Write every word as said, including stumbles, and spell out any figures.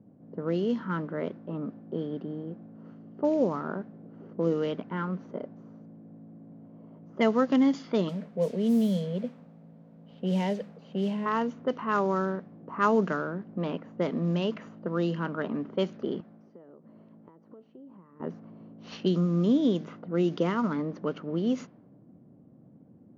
three hundred eighty-four fluid ounces. So we're going to think what we need. She has she has the power powder mix that makes three hundred fifty. So that's what she has. She needs three gallons, which we